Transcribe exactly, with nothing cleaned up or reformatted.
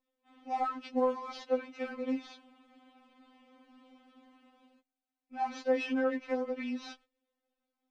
Large worthless study cavities. Non-stationary cavities.